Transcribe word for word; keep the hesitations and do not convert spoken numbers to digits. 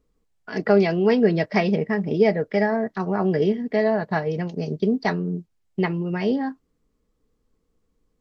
À, công nhận mấy người Nhật hay thì có nghĩ ra được cái đó. Ông ông nghĩ cái đó là thời năm một nghìn chín trăm năm mươi mấy á.